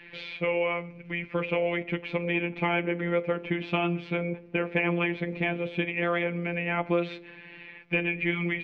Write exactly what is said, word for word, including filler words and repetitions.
So uh, we, first of all, we took some needed time to be with our two sons and their families in Kansas City area and Minneapolis. Then in June, we